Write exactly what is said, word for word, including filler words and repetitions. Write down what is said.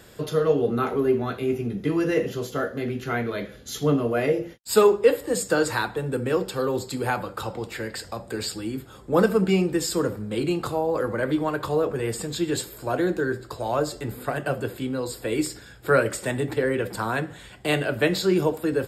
Turtle will not really want anything to do with it, and she'll start maybe trying to like swim away. So if this does happen, the male turtles do have a couple tricks up their sleeve. One of them being this sort of mating call, or whatever you want to call it, where they essentially just flutter their claws in front of the female's face for an extended period of time, and eventually hopefully the